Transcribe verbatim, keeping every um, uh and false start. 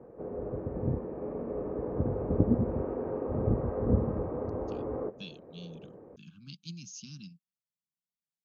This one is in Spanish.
Ya, primero, déjame iniciar en